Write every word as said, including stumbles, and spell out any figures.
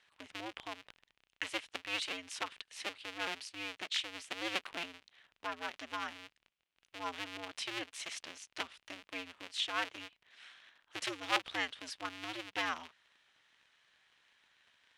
with more pomp, as if the beauty in soft silky robes knew that she was the Liver Queen by right divine, while her more timid sisters doffed their green hoods shyly, until the whole plant was one nodding bough.